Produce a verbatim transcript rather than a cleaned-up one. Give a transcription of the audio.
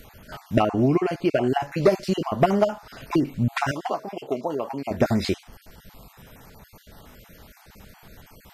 balololaki balapidaki mabanga et bango bakomi comprendre bakomi na danger